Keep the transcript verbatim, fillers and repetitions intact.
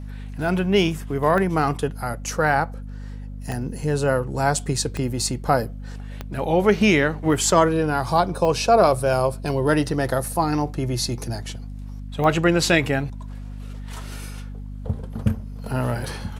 And underneath, we've already mounted our trap, and here's our last piece of P V C pipe. Now over here, we've soldered in our hot and cold shutoff valve, and we're ready to make our final P V C connection. So why don't you bring the sink in? All right,